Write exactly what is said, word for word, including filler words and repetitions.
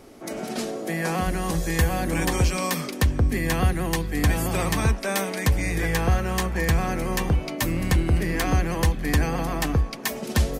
Piano, piano, prendo yo. Piano, piano, me está matando, me quiere. Piano, piano, mm, piano, piano.